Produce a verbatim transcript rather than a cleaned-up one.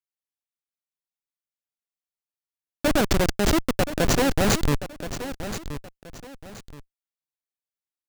Давайте расскажите, как прошел ваш тур.